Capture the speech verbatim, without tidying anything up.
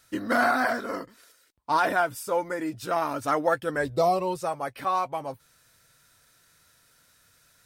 Man, I have so many jobs. I work at McDonald's, I'm a cop, I'm a